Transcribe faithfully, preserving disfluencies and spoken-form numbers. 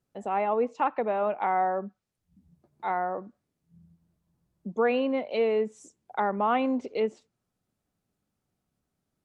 as I always talk about, our our brain is, our mind is